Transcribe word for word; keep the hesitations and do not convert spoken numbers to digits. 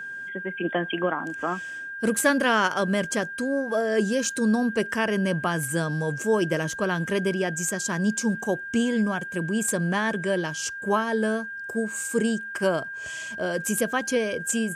să se simtă în siguranță. Ruxandra Mercea, tu ești un om pe care ne bazăm. Voi de la Școala Încrederii ați zis așa, niciun copil nu ar trebui să meargă la școală cu frică. Ți se face, ți,